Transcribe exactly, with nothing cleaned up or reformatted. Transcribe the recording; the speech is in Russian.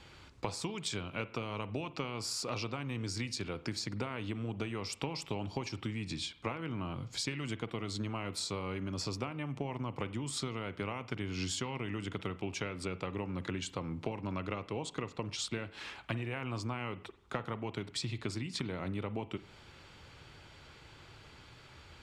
По сути, это работа с ожиданиями зрителя. Ты всегда ему даешь то, что он хочет увидеть. Правильно? Все люди, которые занимаются именно созданием порно, продюсеры, операторы, режиссеры, люди, которые получают за это огромное количество там, порно-наград и Оскаров в том числе, они реально знают, как работает психика зрителя, они работают...